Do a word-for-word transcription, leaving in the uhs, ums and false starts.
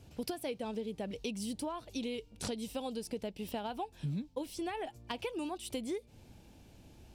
Pour toi, ça a été un véritable exutoire. Il est très différent de ce que tu as pu faire avant. Mmh. Au final, à quel moment tu t'es dit